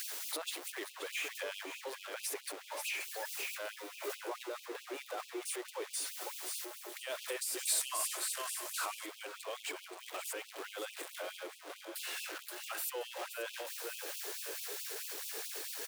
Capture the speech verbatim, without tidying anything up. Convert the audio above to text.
It's actually pretty rubbish. Um, wasn't the best thing to watch. Um, like that, we need that. We need three points. Yeah, it's, it's not, it's not how you win a function, I think, really. Um, I thought that